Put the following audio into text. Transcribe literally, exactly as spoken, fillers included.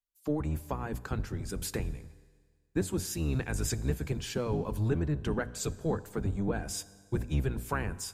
forty-five countries abstaining. This was seen as a significant show of limited direct support for the U S, with even France